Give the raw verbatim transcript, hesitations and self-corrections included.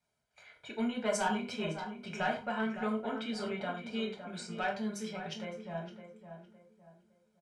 Die Universalität, die Gleichbehandlung und die Solidarität müssen weiterhin sichergestellt werden.